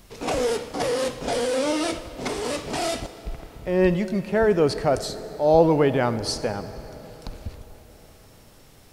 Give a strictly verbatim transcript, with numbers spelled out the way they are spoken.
And you can carry those cuts all the way down the stem.